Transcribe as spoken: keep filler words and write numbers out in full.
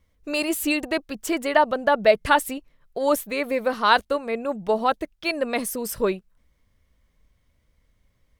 ਮੇਰੀ ਸੀਟ ਦੇ ਪਿੱਛੇ ਜਿਹੜਾ ਬੰਦਾ ਬੈਠਾ ਸੀ ਉਸ ਦੇ ਵਿਵਹਾਰ ਤੋਂ ਮੈਨੂੰ ਬਹੁਤ ਘਿਣ ਮਹਿਸੂਸ ਹੋਈ।